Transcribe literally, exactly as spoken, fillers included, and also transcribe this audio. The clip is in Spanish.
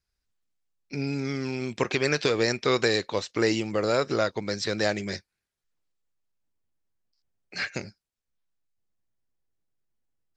Mm, porque viene tu evento de cosplaying, ¿verdad? La convención de anime.